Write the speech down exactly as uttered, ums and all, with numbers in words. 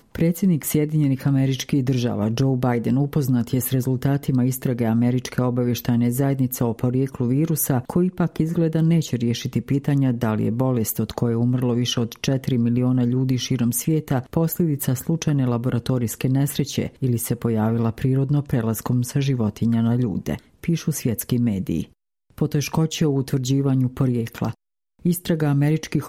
Predsjednik Sjedinjenih Američkih Država Joe Biden upoznat je s rezultatima istrage Američke obavještajne zajednice o porijeklu virusa, koji ipak izgleda neće riješiti pitanja da li je bolest od koje je umrlo više od četiri miliona ljudi širom svijeta posljedica slučajne laboratorijske nesreće ili se pojavila prirodno prelaskom sa životinja na ljude, pišu svjetski mediji. Poteškoće u utvrđivanju porijekla. Istraga američkih